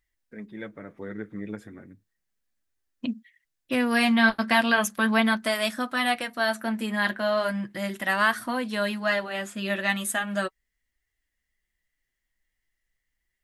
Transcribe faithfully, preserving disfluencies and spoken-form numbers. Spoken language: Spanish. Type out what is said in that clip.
tranquila para poder definir la semana. Qué bueno, Carlos. Pues bueno, te dejo para que puedas continuar con el trabajo. Yo igual voy a seguir organizando